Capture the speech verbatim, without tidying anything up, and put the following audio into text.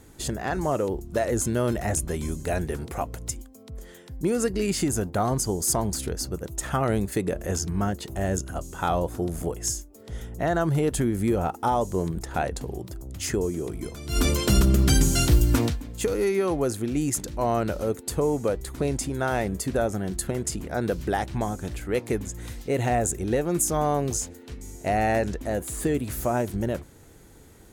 and model that is known as the Ugandan Property. Musically, she's a dancehall songstress with a towering figure as much as a powerful voice. And I'm here to review her album titled Choyoyo. Choyoyo was released on October twenty-ninth, two thousand twenty under Black Market Records. It has eleven songs and a thirty-five minute